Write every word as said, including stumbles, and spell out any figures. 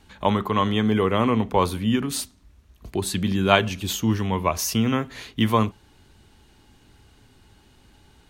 a uma economia melhorando no pós-vírus, possibilidade de que surja uma vacina e vantagem